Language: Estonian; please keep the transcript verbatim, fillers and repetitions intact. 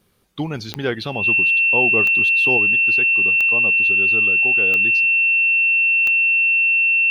Tunnen siis midagi samasugust, aukartust, soovi mitte sekkuda, kannatusel ja selle kogejal lihtsalt